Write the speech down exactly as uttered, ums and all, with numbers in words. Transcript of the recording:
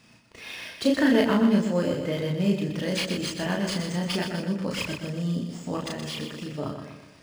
Cei care au nevoie de remediu trăiesc cu disperare senzația că nu pot stăpâni forța destructivă